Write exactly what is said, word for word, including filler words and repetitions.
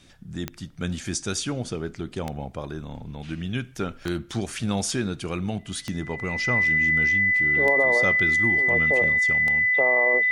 des petites manifestations, ça va être le cas, on va en parler dans, dans deux minutes, euh, pour financer naturellement tout ce qui n'est pas pris en charge. Et j'imagine que voilà, tout ouais. ça pèse lourd quand ouais, même ça, financièrement. Ça,